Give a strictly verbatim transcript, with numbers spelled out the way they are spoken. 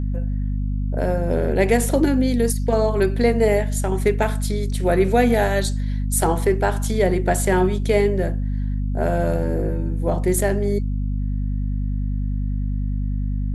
Euh, la gastronomie, le sport, le plein air, ça en fait partie. Tu vois, les voyages, ça en fait partie. Aller passer un week-end, euh, voir des amis.